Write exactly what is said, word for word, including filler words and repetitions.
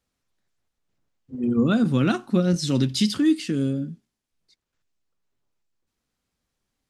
Mais ouais, voilà quoi, ce genre de petits trucs. euh.